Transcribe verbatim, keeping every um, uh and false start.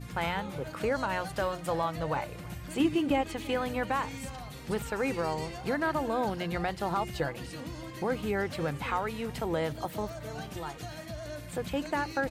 plan with clear milestones along the way, so you can get to feeling your best. With Cerebral, you're not alone in your mental health journey. We're here to empower you to live a fulfilling life. So take that first